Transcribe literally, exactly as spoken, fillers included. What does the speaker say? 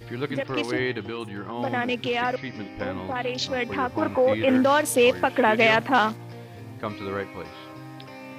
If you're looking for a way to build your own treatment panels, Omkareshwar Thakur को इंदौर से पकड़ा गया था. Come to the right place.